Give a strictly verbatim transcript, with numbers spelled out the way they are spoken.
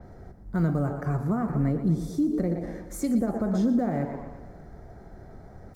Она была коварной и хитрой, всегда поджидая,